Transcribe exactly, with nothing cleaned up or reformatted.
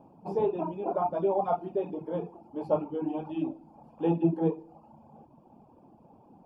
Conseil des ministres, quand on a pris des décrets, mais ça ne veut rien dire. Les décrets.